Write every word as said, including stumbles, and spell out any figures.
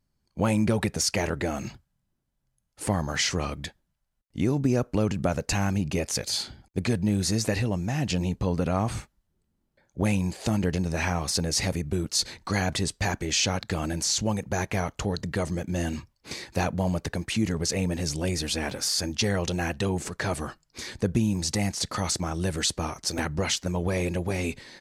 Wayne, go get the scattergun. Farmer shrugged. You'll be uploaded by the time he gets it. The good news is that he'll imagine he pulled it off. Wayne thundered into the house in his heavy boots, grabbed his pappy's shotgun, and swung it back out toward the government men. That one with the computer was aiming his lasers at us, and Gerald and I dove for cover. The beams danced across my liver spots, and I brushed them away and away,